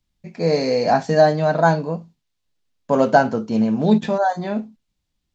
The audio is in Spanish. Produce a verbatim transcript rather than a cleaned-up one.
que hace daño a rango, por lo tanto tiene mucho daño